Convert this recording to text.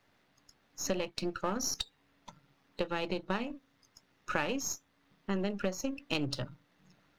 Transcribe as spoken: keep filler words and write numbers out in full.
selecting cost divided by price and then pressing enter.